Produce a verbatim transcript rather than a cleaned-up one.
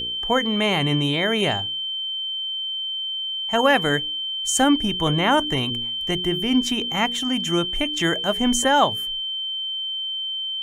important man in the area. However, some people now think that Da Vinci actually drew a picture of himself.